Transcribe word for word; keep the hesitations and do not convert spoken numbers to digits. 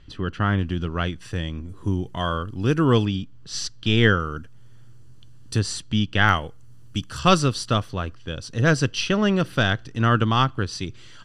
who are trying to do the right thing, who are literally scared to speak out because of stuff like this. It has a chilling effect in our democracy.